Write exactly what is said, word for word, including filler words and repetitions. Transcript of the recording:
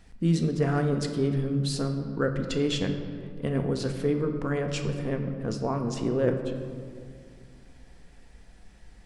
These medallions gave him some reputation, and it was a favorite branch with him as long as he lived.